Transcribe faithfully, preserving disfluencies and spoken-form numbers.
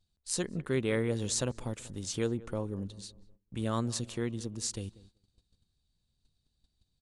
Certain great areas are set apart for these yearly pilgrimages, beyond the securities of the state.